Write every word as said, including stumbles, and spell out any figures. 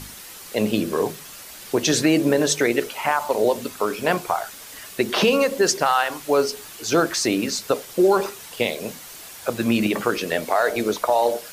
in Hebrew, which is the administrative capital of the Persian Empire. The king at this time was Xerxes, the fourth king of the Medo-Persian Empire. He was called